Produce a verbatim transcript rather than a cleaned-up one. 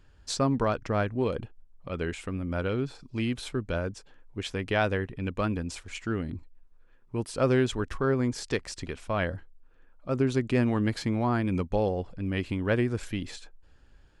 Some brought dried wood, others from the meadows, leaves for beds, which they gathered in abundance for strewing, whilst others were twirling sticks to get fire. Others again were mixing wine in the bowl and making ready the feast.